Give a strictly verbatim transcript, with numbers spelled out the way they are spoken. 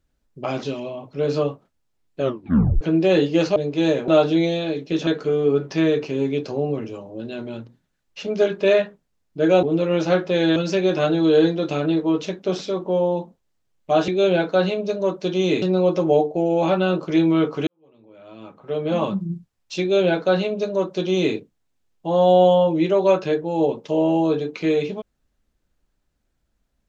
맞아. 그래서 야, 음. 근데 이게 서는 게 나중에 이렇게 잘 그 은퇴 계획이 도움을 줘. 왜냐하면 힘들 때 내가 오늘을 살 때 전 세계 다니고 여행도 다니고 책도 쓰고 지금 약간 힘든 것들이 맛있는 것도 먹고 하는 그림을 그려보는 거야. 그러면 음. 지금 약간 힘든 것들이 어 위로가 되고 더 이렇게 힘을